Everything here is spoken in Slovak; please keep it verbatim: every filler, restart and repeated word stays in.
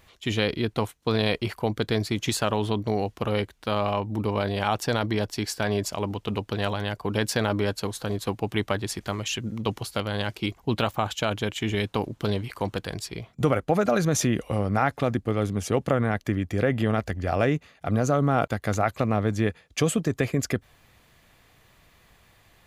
Čiže je to v plne ich kompetencii, či sa rozhodnú o projekt budovania á cé nabíjacích staníc, alebo to doplňa len nejakou dé cé nabíjacou stanicou, po prípade si tam ešte dopostavia nejaký ultrafast charger, čiže je to úplne v ich kompetencii. Dobre, povedali sme si náklady, povedali sme si opravné aktivity, región a tak ďalej. A mňa zaujíma taká základná vec je, čo sú tie technické